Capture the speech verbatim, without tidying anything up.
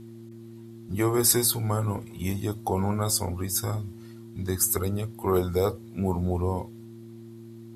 yo besé su mano , y ella con una sonrisa de extraña crueldad murmuró :